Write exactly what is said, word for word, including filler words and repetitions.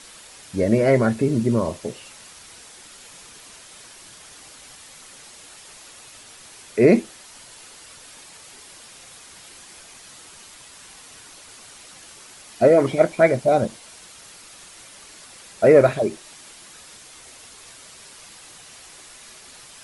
يعني ايه قايم على الفهم؟ دي ما اعرفهاش. ايه؟ ايوه مش عارف حاجه فعلا. ايوه ده حقيقي.